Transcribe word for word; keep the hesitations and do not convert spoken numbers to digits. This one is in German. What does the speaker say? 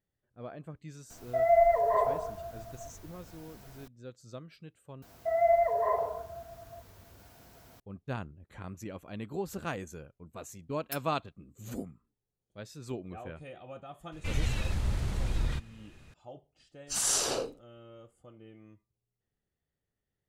Aber einfach dieses, äh, ich weiß nicht, also das ist immer so diese, dieser Zusammenschnitt von. Und dann kamen sie auf eine große Reise und was sie dort erwarteten, wumm. Weißt du, so ungefähr. Ja, okay, aber da fand ich das die Hauptstellen äh, von dem